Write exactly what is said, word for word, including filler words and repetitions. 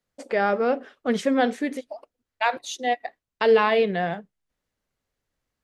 Aufgabe. Und ich finde, man fühlt sich auch ganz schnell alleine.